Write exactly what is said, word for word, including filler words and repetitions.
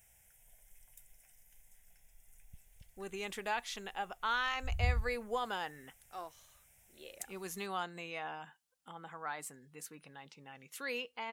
with the introduction of I'm Every Woman. Oh, yeah. It was new on the uh, on the horizon this week in nineteen ninety-three, and